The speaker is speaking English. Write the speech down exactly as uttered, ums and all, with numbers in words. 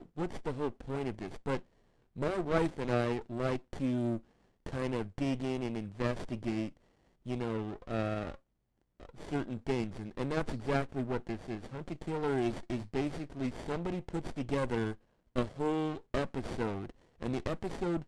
what's the whole point of this? But my wife and I like to kind of dig in and investigate, you know, uh, certain things, and, and that's exactly what this is. Hunt a Killer is, is basically somebody puts together a whole episode, and the episode